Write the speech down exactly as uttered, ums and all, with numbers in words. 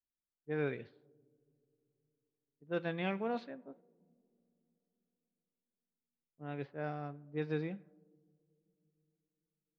diez de diez. ¿Y tú tenías alguna así entonces? Una que sea diez de diez.